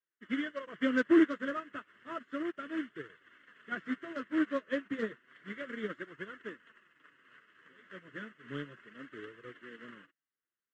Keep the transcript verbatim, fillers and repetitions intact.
Recibiendo la ovación, el público se levanta absolutamente. Casi todo el público en pie. Miguel Ríos, emocionante. Emocionante. Muy emocionante, yo creo que, bueno...